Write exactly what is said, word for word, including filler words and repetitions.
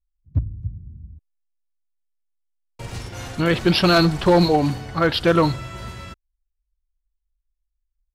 Ich bin schon an einem Turm oben. Halt Stellung.